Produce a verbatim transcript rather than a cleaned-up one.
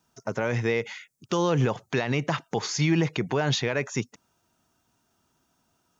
a través de todos los planetas posibles que puedan llegar a existir.